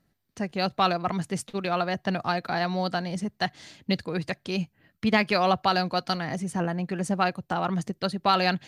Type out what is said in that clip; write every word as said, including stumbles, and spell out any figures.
säkin oot paljon varmasti studiolla viettänyt aikaa ja muuta, niin sitten nyt kun yhtäkkiä pitääkin olla paljon kotona ja sisällä, niin kyllä se vaikuttaa varmasti tosi paljon.